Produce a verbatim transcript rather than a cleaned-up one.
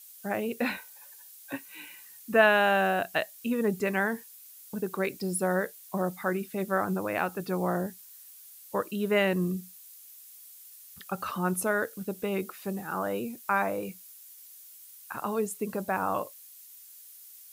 right? the uh, even a dinner with a great dessert or a party favor on the way out the door, or even a concert with a big finale. I, I always think about